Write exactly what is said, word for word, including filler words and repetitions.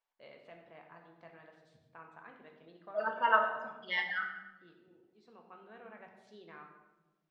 ehm, sempre all'interno della stessa stanza, anche perché mi Con ricordo la una sala cosa piena. sì, mhmm, diciamo quando ero ragazzina